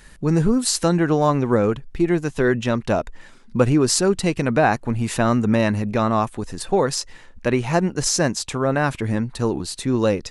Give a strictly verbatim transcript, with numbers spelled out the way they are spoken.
When the hooves thundered along the road, Peter the Third jumped up, but he was so taken aback when he found the man had gone off with his horse that he hadn't the sense to run after him till it was too late.